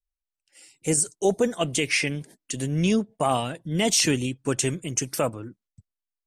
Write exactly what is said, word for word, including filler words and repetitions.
His open objection to the new power naturally put him into trouble.